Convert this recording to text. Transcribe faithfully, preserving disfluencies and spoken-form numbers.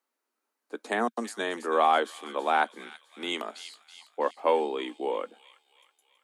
The town's name derives from the Latin "nemus", or holy wood.